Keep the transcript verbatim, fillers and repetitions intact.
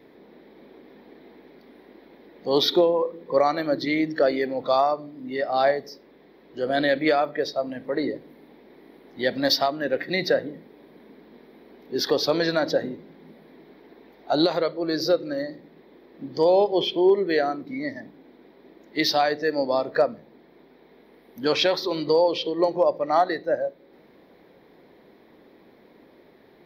तो उसको कुरान मजीद का ये मुकाम, ये आयत जो मैंने अभी आपके सामने पढ़ी है, ये अपने सामने रखनी चाहिए, इसको समझना चाहिए। अल्लाह रब्बुल इज़्ज़त ने दो उसूल बयान किए हैं इस आयत मुबारका में। जो शख्स उन दो उसूलों को अपना लेता है